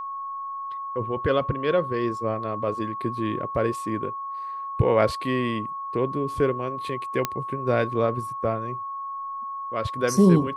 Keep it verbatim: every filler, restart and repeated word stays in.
Eu vou pela primeira vez lá na Basílica de Aparecida. Pô, eu acho que todo ser humano tinha que ter a oportunidade de ir lá visitar, né? Eu acho que deve ser Sim, muito